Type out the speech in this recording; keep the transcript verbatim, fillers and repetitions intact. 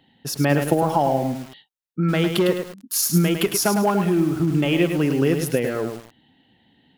this metaphor home, make it make it someone who, who natively lives there